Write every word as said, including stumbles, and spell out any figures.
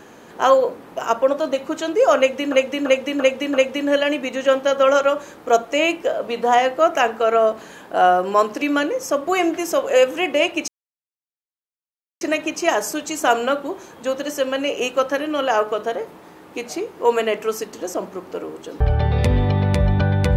आपण तो देखुचंदी अनेक दिन एक दिन एक दिन एक दिन एक दिन हेलानी बिजु जनता दलर प्रत्येक विधायक तांकर मंत्री माने सबु एमती सब एवरी डे कि ना किछि आसुची सामना को जोतरे से माने ए कथारे नले आ कथारे किछि ओमेन एट्रोसिटी रे संपृक्त रहउचन।